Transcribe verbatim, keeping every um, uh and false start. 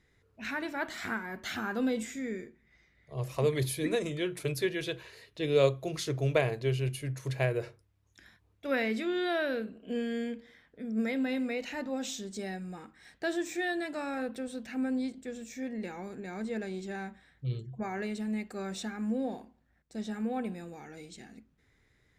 哈利法塔塔都没去。啊，他都没去，那你就纯粹就是这个公事公办，就是去出差的。对，就是嗯，没没没太多时间嘛。但是去那个就是他们一就是去了了解了一下，嗯，玩了一下那个沙漠，在沙漠里面玩了一下。